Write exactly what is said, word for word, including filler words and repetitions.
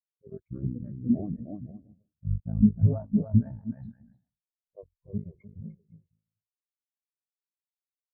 They returned the next morning and found a gluttonous mass of poetry.